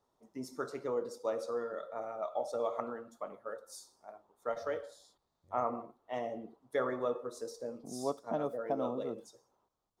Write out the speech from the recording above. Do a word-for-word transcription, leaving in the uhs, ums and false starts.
These particular displays are uh, also one hundred twenty hertz uh, refresh rate um, and very low persistence. What kind uh, of panel is it?